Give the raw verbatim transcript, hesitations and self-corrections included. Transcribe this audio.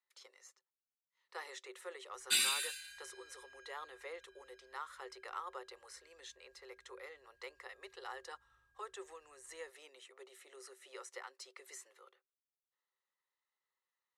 ist. Daher steht völlig außer Frage, dass unsere moderne Welt ohne die nachhaltige Arbeit der muslimischen Intellektuellen und Denker im Mittelalter heute wohl nur sehr wenig über die Philosophie aus der Antike wissen würde.